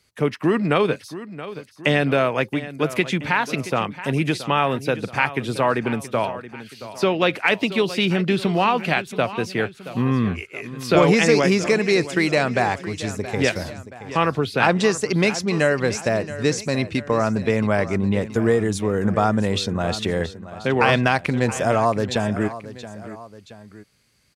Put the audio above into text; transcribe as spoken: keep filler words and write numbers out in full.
Coach Gruden know this. Gruden know this. And uh, like, we, and, let's get uh, you like, passing some. And he just smiled and said, the package has already been installed. So, like, I think you'll see him do some Wildcat stuff this year. Mm. So well, he's, anyway, he's going to be a three-down back, which is the case yes, for him. one hundred percent. I'm just, it makes me nervous that this many people are on the bandwagon, and yet the Raiders were an abomination last year. They were. I am not convinced at all that John Gruden